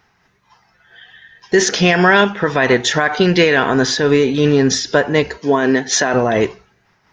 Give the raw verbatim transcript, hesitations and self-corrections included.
This camera provided tracking data on the Soviet Union's Sputnik one satellite.